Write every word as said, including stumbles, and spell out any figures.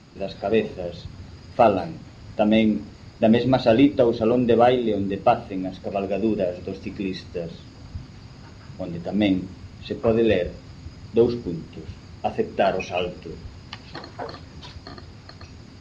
das cabezas falan tamén da mesma salita ou salón de baile onde pacen as cabalgaduras dos ciclistas, onde tamén se pode ler dous puntos, aceptar o salto.